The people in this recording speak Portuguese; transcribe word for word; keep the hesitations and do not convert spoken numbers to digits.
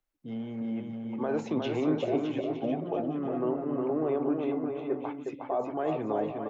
E, mas assim, de rendimento de turma, não, não lembro de ter participado mais não.